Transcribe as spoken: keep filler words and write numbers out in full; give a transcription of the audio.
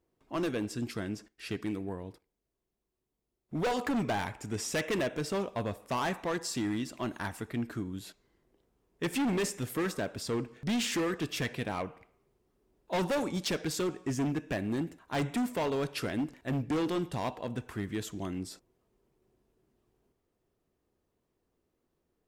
on events and trends shaping the world. Welcome back to the second episode of a five-part series on African coups. If you missed the first episode, be sure to check it out. Although each episode is independent, I do follow a trend and build on top of the previous ones.